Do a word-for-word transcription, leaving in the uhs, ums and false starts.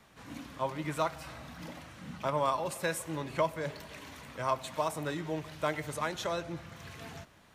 Aber wie gesagt, einfach mal austesten und ich hoffe, ihr habt Spaß an der Übung. Danke fürs Einschalten.